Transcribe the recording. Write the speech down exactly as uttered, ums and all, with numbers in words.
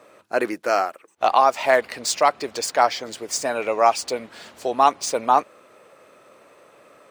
a evitar. I've had constructive discussions with Senator Ruston for months and months.